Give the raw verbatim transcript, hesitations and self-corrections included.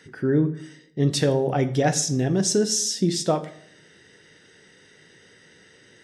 crew until, I guess, Nemesis, he stopped